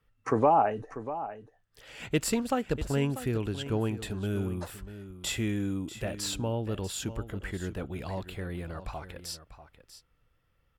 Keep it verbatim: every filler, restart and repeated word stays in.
provide. Provide. It seems like the playing field is going to move to that small little supercomputer that we all carry in our pockets.